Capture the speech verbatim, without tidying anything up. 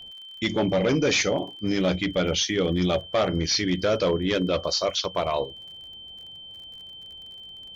I quan parlem d'això, ni l'equiparació ni la permissivitat haurien de passar-se per alt.